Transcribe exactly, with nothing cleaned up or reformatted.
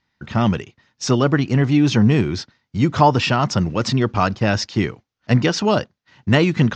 or comedy, celebrity interviews, or news, you call the shots on what's in your podcast queue. And guess what? Now you can